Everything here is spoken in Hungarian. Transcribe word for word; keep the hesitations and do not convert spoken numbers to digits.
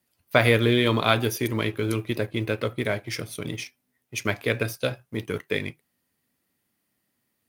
Fehér Liliom ágya szirmai közül kitekintett a királykisasszony is, és megkérdezte, mi történik.